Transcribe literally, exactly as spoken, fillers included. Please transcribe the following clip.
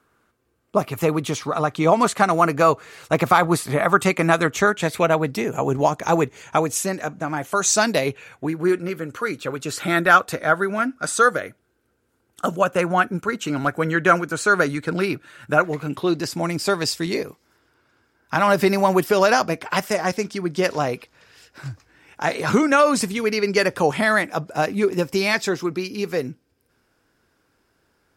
Like if they would just, like you almost kind of want to go, like if I was to ever take another church, that's what I would do. I would walk, I would, I would send, uh, my first Sunday, we, we wouldn't even preach. I would just hand out to everyone a survey of what they want in preaching. I'm like, when you're done with the survey, you can leave. That will conclude this morning's service for you. I don't know if anyone would fill it out, but I, th- I think you would get like, I, who knows if you would even get a coherent, uh, you, if the answers would be even